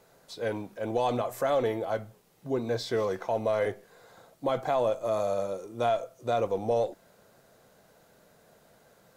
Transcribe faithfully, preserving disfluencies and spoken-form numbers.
And, and while I'm not frowning, I wouldn't necessarily call my, my palate uh, that, that of a malt.